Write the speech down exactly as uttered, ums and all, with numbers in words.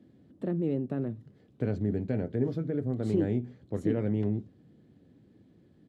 Tras mi ventana. Tras mi ventana. Tenemos el teléfono también sí. ahí, porque sí. era también un...